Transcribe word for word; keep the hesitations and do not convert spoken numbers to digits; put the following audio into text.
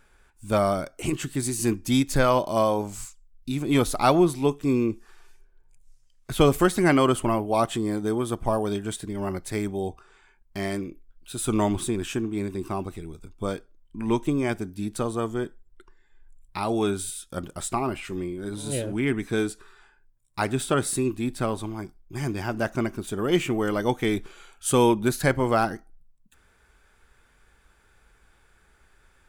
the intricacies and detail of even, you know, so I was looking. So the first thing I noticed when I was watching it, there was a part where they're just sitting around a table and it's just a normal scene. There shouldn't be anything complicated with it. But looking at the details of it, I was astonished for me. It was just yeah. weird because I just started seeing details. I'm like, man, they have that kind of consideration where like, okay, so this type of act,